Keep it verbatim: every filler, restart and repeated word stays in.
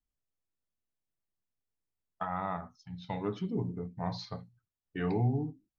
Ah, sem sombra de dúvida. Nossa, eu